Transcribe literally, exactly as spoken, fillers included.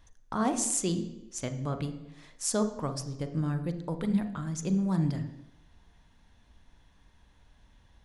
"I see," said Bobby, so crossly that Margaret opened her eyes in wonder.